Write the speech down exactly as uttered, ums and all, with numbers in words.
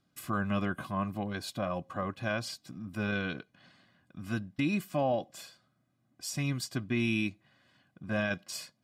for another convoy-style protest. The the default seems to be that